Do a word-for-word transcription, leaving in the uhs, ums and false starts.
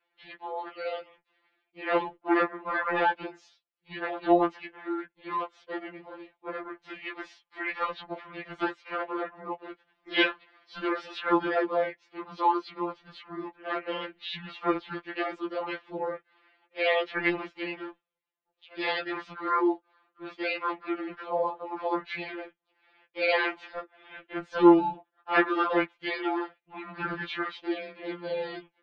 keep rolling down. You know, whatever, whatever happens, you know, no one's getting hurt, you don't spend any money, whatever. So it was pretty comfortable for me because that's kind of what I grew up with. Yeah. So there was this girl that I liked that was always to go into this group, and uh, she was friends with the guys that on my floor, and her name was Dana. And there was a girl whose name I'm going to call, I'm going to call her Janet. And, and so I really liked Dana. We would go to the church thing, and then